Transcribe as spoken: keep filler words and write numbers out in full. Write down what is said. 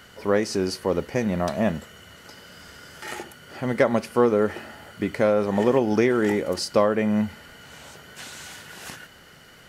The races for the pinion are in. Haven't got much further because I'm a little leery of starting